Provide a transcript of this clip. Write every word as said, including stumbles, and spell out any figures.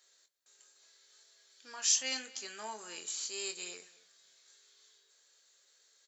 машинки новые серии